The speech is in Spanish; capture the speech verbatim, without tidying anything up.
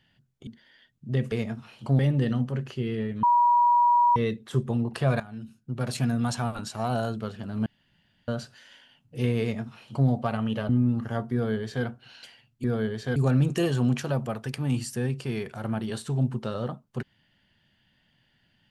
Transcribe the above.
Depende, depende, ¿no? Porque eh, supongo que habrán versiones más avanzadas, versiones más, eh, como para mirar mm, rápido debe ser. Y debe ser. Igual me interesó mucho la parte que me dijiste de que armarías tu computadora,